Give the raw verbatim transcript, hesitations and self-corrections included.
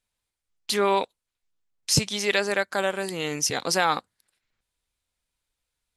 Yo sí quisiera hacer acá la residencia. O sea,